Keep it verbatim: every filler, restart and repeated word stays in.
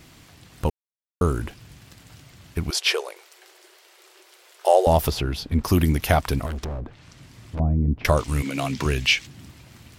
But what I heard, it was chilling. All officers, including the captain, are dead, lying in chart room and on bridge.